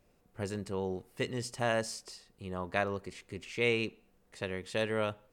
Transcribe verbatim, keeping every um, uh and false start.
presental fitness test, you know, got to look at good shape, et cetera, et cetera.